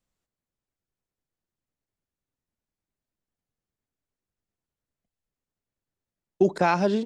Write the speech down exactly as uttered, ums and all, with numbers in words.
O card